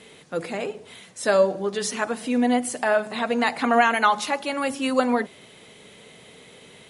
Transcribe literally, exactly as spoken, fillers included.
Okay, so we'll just have a few minutes of having that come around, and I'll check in with you when we're